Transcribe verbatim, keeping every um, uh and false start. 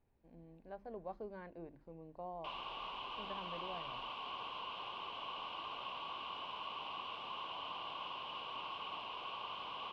อืมแล้วสรุปว่าคืองานอื่นคือมึงก็มึงจะทำไปด้วยเหรอ